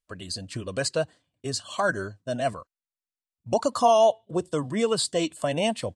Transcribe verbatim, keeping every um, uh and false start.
properties in Chula Vista is harder than ever. Book a call with the Real Estate Financial